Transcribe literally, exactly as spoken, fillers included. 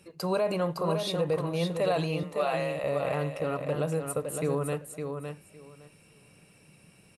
Addirittura di non Addirittura di conoscere non per conoscere niente la per niente lingua la lingua è, è anche una è bella anche una bella sensazione. sensazione.